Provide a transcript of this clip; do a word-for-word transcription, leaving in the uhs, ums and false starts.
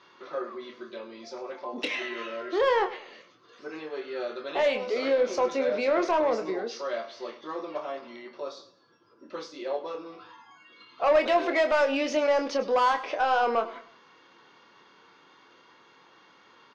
card Wii for dummies. I want to call this video theirs. But anyway, yeah, the banana. Hey, are you insulting the viewers? I'm one of the viewers. Traps, like throw them behind you. You press, you press the L button. Oh wait, don't forget about using them to block um.